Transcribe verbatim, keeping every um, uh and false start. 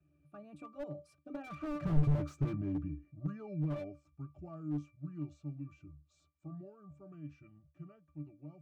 financial goals, no matter how complex they may be. Real wealth requires real solutions. For more information, connect with a wealth